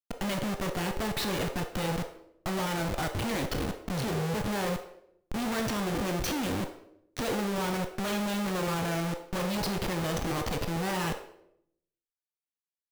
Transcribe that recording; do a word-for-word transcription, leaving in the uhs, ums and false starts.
And I think that that's actually affected a lot of our parenting, mm-hmm. too, because we weren't on the same team. So it was a lot of blaming and a lot of, well, you take care of this and I'll take care of that.